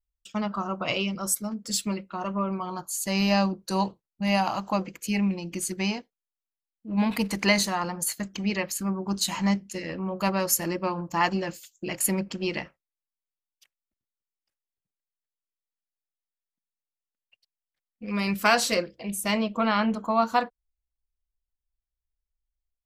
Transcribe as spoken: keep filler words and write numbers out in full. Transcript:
شحنة كهربائيا أصلا، تشمل الكهرباء والمغناطيسية والضوء، وهي أقوى بكتير من الجاذبية، وممكن تتلاشى على مسافات كبيرة بسبب وجود شحنات موجبة وسالبة ومتعادلة في الأجسام الكبيرة. ما ينفعش الإنسان يكون عنده قوة خارجة.